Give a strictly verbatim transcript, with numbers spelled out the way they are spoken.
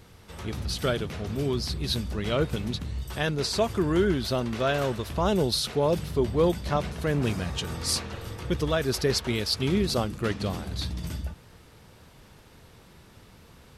If the Strait of Hormuz isn't reopened, and the Socceroos unveil the final squad for World Cup friendly matches. With the latest S B S News, I'm Greg Dyett.